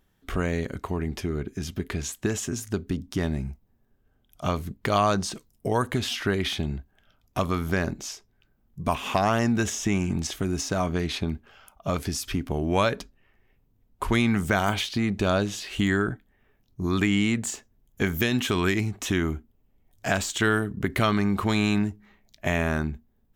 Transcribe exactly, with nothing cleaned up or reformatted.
pray according to it is because this is the beginning of God's orchestration of events behind the scenes for the salvation of his people. What Queen Vashti does here leads eventually to Esther becoming queen and